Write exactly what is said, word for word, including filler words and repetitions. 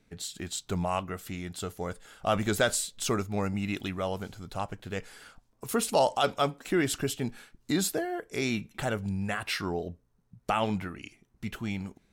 its its demography and so forth, uh, because that's sort of more immediately relevant to the topic today. First of all, I'm, I'm curious, Christian, is there a kind of natural boundary between